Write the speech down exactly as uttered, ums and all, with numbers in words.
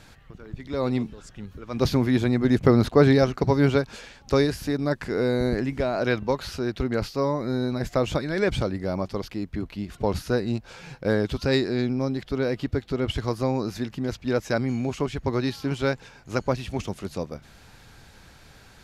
Figle, oni Lewandowski mówili, że nie byli w pełnym składzie. Ja tylko powiem, że to jest jednak e, Liga Redbox, Trójmiasto, e, najstarsza i najlepsza liga amatorskiej piłki w Polsce i e, tutaj e, no, niektóre ekipy, które przychodzą z wielkimi aspiracjami, muszą się pogodzić z tym, że zapłacić muszą frycowe.